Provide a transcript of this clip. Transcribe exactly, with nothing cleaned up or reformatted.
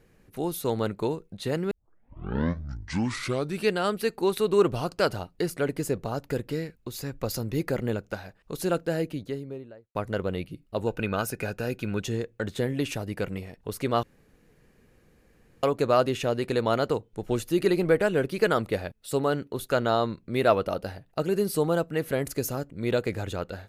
وہ سومن کو جینوئن جو شادی کے نام سے کوسوں دور بھاگتا تھا اس لڑکے سے بات کر کے اسے پسند بھی کرنے لگتا ہے. اسے لگتا ہے کہ یہی میری لائف پارٹنر بنے گی. اب وہ اپنی ماں سے کہتا ہے کہ مجھے ارجنٹلی شادی کرنی ہے. اس کی ماں سالوں کے بعد یہ شادی کے لیے مانا تو وہ پوچھتی کہ لیکن بیٹا لڑکی کا نام کیا ہے. سومن اس کا نام میرا بتاتا ہے. اگلے دن سومن اپنے فرینڈز کے ساتھ میرا کے گھر جاتا ہے.